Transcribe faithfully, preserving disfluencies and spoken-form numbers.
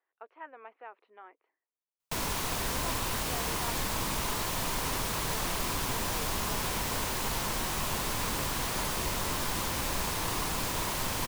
I'll tell them myself tonight.